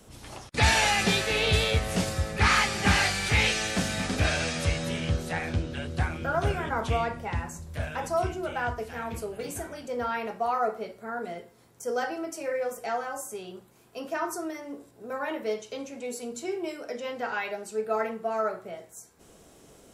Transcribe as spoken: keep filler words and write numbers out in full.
Earlier in our broadcast, I told you about the council recently denying a borrow pit permit to Levy Materials L L C and Councilman Marinovich introducing two new agenda items regarding borrow pits.